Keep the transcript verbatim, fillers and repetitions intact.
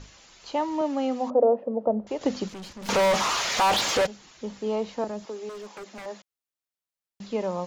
Чем мы моему хорошему конфету типично про парсер, если я еще раз увижу хоть мою кировал.